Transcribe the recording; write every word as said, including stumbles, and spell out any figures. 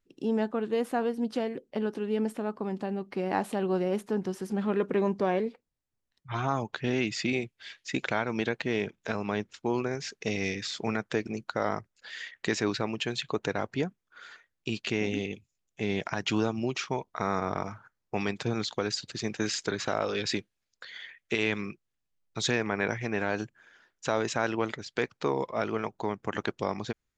Y me acordé, ¿sabes, Michelle? El otro día me estaba comentando que hace algo de esto, entonces mejor le pregunto a él. Ah, ok, sí, sí, claro, mira que el mindfulness es una técnica que se usa mucho en psicoterapia y Ok. que eh, ayuda mucho a momentos en los cuales tú te sientes estresado y así. Em, no sé, de manera general, ¿sabes algo al respecto? ¿Algo en lo co- por lo que podamos empezar?